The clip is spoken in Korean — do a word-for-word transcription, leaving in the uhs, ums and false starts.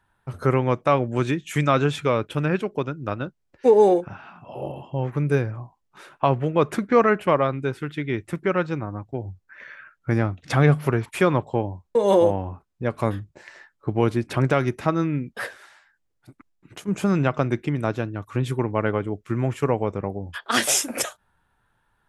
아, 그런 거 딱 뭐지? 주인 아저씨가 전화해줬거든, 나는. 어어. 아, 어, 어, 근데, 어, 아, 뭔가 특별할 줄 알았는데, 솔직히 특별하진 않았고, 그냥 장작불에 피워놓고, 어어. 어, 약간, 그 뭐지, 장작이 타는, 춤추는 약간 느낌이 나지 않냐, 그런 식으로 말해가지고, 불멍쇼라고 하더라고. 아, 진짜.